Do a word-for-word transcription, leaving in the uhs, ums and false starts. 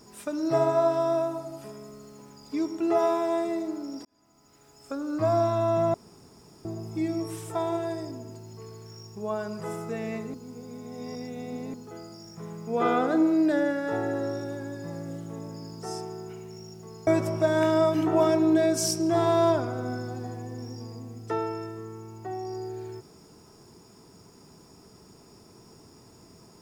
For love, you blind. For love, you find one thing, oneness, earthbound oneness night.